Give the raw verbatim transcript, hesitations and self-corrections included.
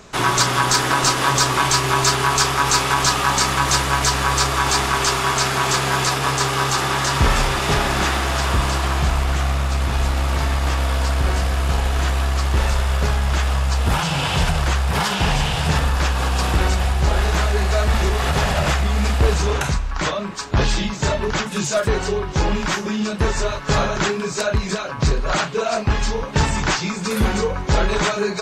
साढ़े कोल सोनी कुड़ियां दे साथ सारा दिन सारी रात रात दा मुझो किसी चीज दी मिलो साढ़े बारे